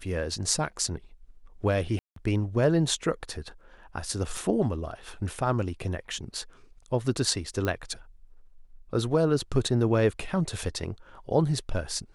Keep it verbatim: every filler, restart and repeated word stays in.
years in Saxony, where he had been well instructed as to the former life and family connections of the deceased Elector, as well as put in the way of counterfeiting on his person